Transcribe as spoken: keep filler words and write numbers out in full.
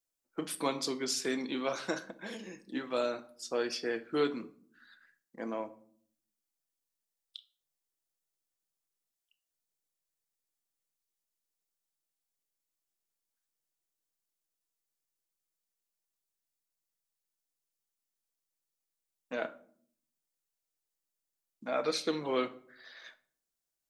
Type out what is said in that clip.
hüpft man so gesehen über, über solche Hürden. Genau. Ja, ja, das stimmt wohl.